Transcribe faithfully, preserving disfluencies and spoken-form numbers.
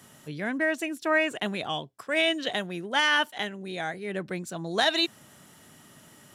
your embarrassing stories, and we all cringe and we laugh, and we are here to bring some levity